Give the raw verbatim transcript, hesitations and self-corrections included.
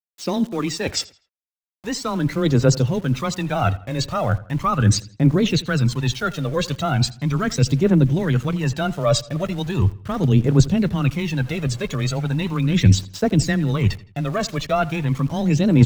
Psalm forty-six. This psalm encourages us to hope and trust in God and His power and providence and gracious presence with His church in the worst of times, and directs us to give Him the glory of what He has done for us and what He will do. Probably it was penned upon occasion of David's victories over the neighboring nations, Second Samuel eight, and the rest which God gave him from all his enemies